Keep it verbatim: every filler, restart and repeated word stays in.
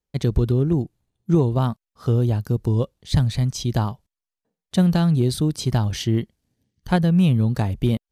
带着伯多禄、若望和雅各伯上山祈祷。正当耶稣祈祷时，他的面容改变，